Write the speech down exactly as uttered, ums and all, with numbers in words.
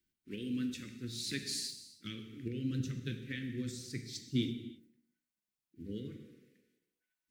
Romans chapter six, uh, Romans chapter ten, verse sixteen. Lord,